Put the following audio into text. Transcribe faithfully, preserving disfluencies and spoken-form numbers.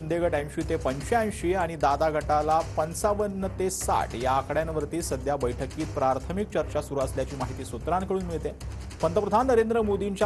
शिंदे गट ऐंशी ते पंच्याऐंशी आणि दादा गटाला पंचावन्न ते साठ या आकड्यांवरती सध्या बैठकीत प्राथमिक चर्चा सुरू असल्याची माहिती सूत्रांकडून मिळते। पंतप्रधान नरेंद्र मोदींच्या